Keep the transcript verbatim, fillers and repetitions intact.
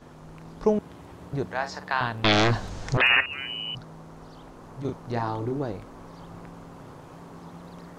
พรุ่งหยุดราชการหยุดยาวด้วย